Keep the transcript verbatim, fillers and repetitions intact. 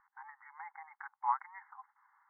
And did you make any good bargain yourself?